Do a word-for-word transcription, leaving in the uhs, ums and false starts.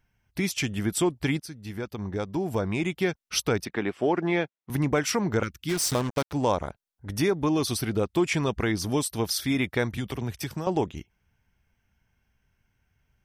В тысяча девятьсот тридцать девятом году в Америке, в штате Калифорния, в небольшом городке Санта-Клара, где было сосредоточено производство в сфере компьютерных технологий.